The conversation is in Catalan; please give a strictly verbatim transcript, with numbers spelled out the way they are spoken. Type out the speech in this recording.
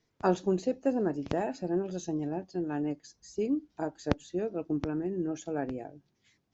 Els conceptes a meritar seran els assenyalats en l'annex cinc a excepció del complement no salarial.